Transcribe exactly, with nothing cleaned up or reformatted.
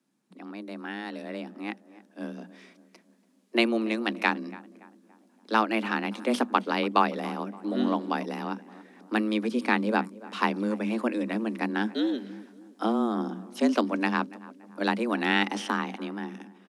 ยังไม่ได้มาหรืออะไรอย่างเงี้ยเออในมุมนึงเหมือนกันเราในฐานะที่ได้สปอตไลท์บ่อยแล้วมงลงบ่อยแล้วอะมันมีวิธีการที่แบบผายมือไปให้คนอื่นได้เหมือนกันนะเออเช่นสมมตินะครับเวลาที่หัวหน้าแอสไซน์อันนี้มา